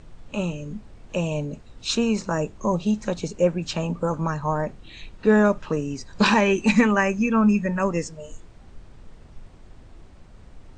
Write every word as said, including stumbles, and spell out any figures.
And and she's like, oh, he touches every chamber of my heart. Girl, please. Like, like you don't even notice me.